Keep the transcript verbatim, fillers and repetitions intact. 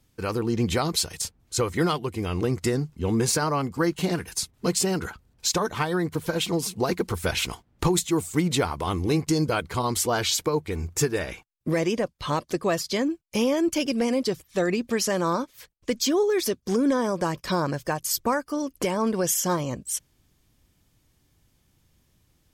at other leading job sites. So if you're not looking on LinkedIn, you'll miss out on great candidates like Sandra. Start hiring professionals like a professional. Post your free job on linkedin dot com slash spoken today. Ready to pop the question and take advantage of thirty percent off? The jewelers at Blue Nile dot com have got sparkle down to a science